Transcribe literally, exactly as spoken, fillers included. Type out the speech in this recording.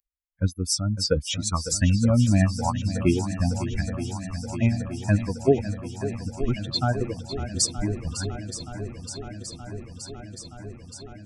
As the sun set, she saw the same young man walking gaily down the path, and, as before, he pushed aside the rock and disappeared from sight.